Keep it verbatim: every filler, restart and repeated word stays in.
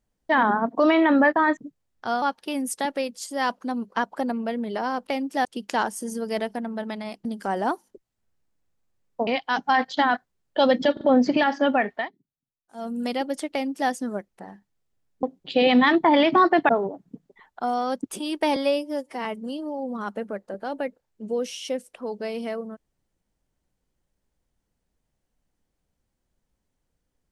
अच्छा, आपको मेरा नंबर कहाँ से? अ, आपके इंस्टा पेज से आप नम, आपका नंबर मिला। आप टेंथ क्लास की क्लासेस वगैरह का नंबर मैंने निकाला। ओके, अ- अच्छा, आपका बच्चा कौन सी क्लास में पढ़ता है? अ, मेरा बच्चा टेंथ क्लास में पढ़ता है। ओके मैम, पहले कहाँ पे पढ़ा हुआ? अ, थी पहले एक अकेडमी, वो वहां पे पढ़ता था, बट वो शिफ्ट हो गए हैं उन्होंने।